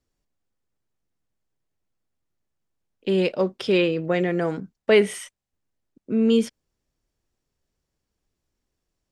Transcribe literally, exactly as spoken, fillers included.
Eh, ok, bueno, no. Pues mis